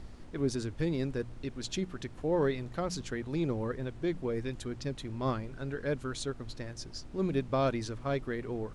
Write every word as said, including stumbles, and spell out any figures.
It was his opinion that it was cheaper to quarry and concentrate lean ore in a big way than to attempt to mine, under adverse circumstances, limited bodies of high-grade ore.